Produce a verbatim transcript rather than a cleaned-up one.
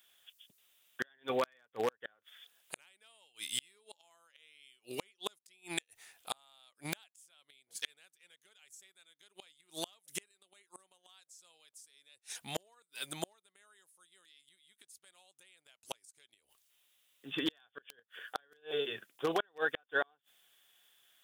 grinding away at the workouts. And I know you are a weightlifting uh, nuts. I mean, and that's in a good. I say that in a good way. You love to get in the weight room a lot, so it's uh, more. The more the merrier for you. You you could spend all day in that place, couldn't you? Yeah, for sure. I really the winter workouts are awesome.